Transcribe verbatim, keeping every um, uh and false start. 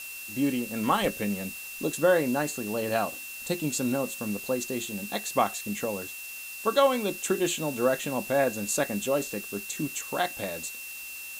Beauty, in my opinion, looks very nicely laid out, taking some notes from the PlayStation and Xbox controllers, forgoing the traditional directional pads and second joystick for two trackpads.